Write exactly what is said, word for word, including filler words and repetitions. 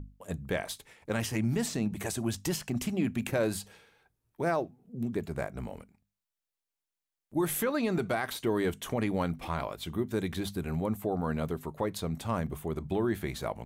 at best. And I say missing because it was discontinued because, well, we'll get to that in a moment. We're filling in the backstory of twenty-one Pilots, a group that existed in one form or another for quite some time before the Blurryface album